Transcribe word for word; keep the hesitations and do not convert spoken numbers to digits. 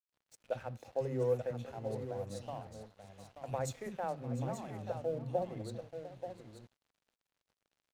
that had polyurethane panels down the side. And by two thousand nine, the whole body was